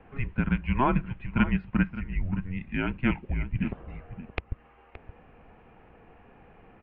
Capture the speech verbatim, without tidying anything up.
interregionali, tutti i treni espressi diurni e anche alcuni di nottili.